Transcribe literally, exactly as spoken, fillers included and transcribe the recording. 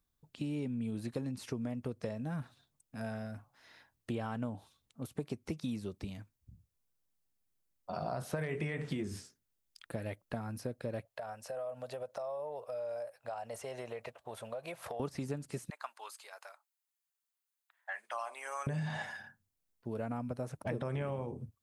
कि musical instrument होता है ना, पियानो, उस पे कितनी कीज होती हैं? आ, sir eighty eight keys. Correct answer, correct answer. और मुझे बताओ, अ, गाने से रिलेटेड पूछूंगा कि फोर सीजन्स किसने कंपोज किया था? एंटोनियो ने। पूरा नाम बता सकते हो? एंटोनियो